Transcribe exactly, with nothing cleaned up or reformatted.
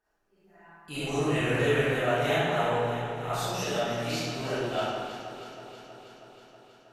Ingurune berde-berde batean dago, asoziadan indizituratuta.